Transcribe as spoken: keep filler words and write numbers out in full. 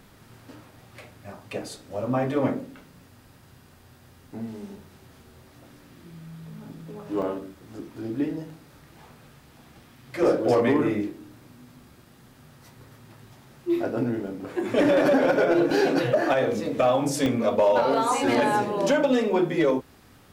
Now, guess, what am I doing? Mm. You are dribbling? Good, or maybe... I don't remember. I am bouncing a ball. Bouncing. Dribbling would be okay.